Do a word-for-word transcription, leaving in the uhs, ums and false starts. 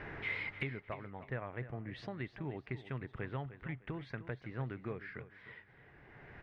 Et le parlementaire a répondu sans détour aux questions des présents, plutôt sympathisants de gauche.